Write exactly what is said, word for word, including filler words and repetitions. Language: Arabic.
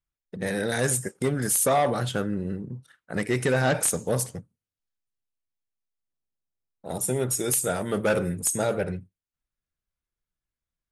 يعني انا عايز تجيب لي الصعب عشان انا كده كده هكسب اصلا. عاصمة سويسرا يا عم، برن، اسمها برن.